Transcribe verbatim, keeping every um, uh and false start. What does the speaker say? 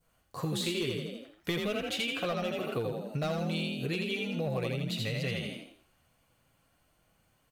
खौसेयै बेफोर थि खालामनायफोरखौ नावनि रिगिं महरै मिथिनाय जायो।